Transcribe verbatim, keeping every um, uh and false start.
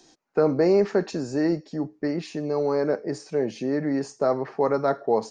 Também enfatizei que o peixe não era estrangeiro e estava fora da costa.